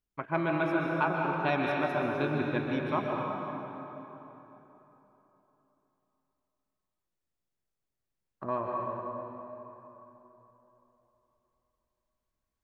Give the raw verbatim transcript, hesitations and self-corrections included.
باخمّن مثلًا الحرف الخامس مثلًا مش لازم بالترتيب صح؟ آه.